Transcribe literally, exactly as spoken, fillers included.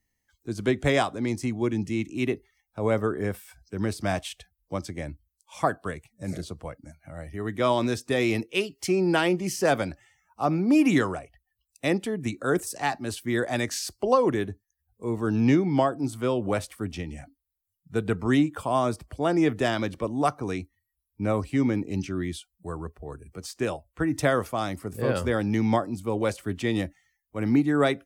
there's a big payout. That means he would indeed eat it. However, if they're mismatched, once again, heartbreak and disappointment. All right, here we go. On this day in eighteen ninety-seven, a meteorite entered the Earth's atmosphere and exploded over New Martinsville, West Virginia. The debris caused plenty of damage, but luckily, no human injuries were reported. But still, pretty terrifying for the folks yeah. there in New Martinsville, West Virginia, when a meteorite